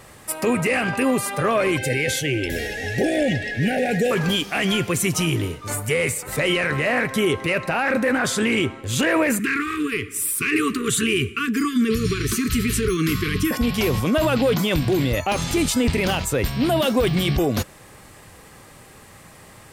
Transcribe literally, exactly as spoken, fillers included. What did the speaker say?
Студенты устроить решили. Бум новогодний они посетили. Здесь фейерверки, петарды нашли. Живы-здоровы, с салюта ушли. Огромный выбор сертифицированной пиротехники в новогоднем буме. Аптечный тринадцать. Новогодний бум.